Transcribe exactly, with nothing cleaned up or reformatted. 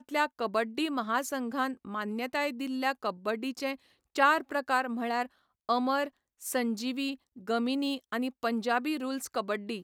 जगांतल्या कबड्डी महासंघान मान्यताय दिल्ल्या कबड्डीचे चार प्रकार म्हळ्यार अमर, संजीवी, गमीनी आनी पंजाबी रुल्स कबड्डी.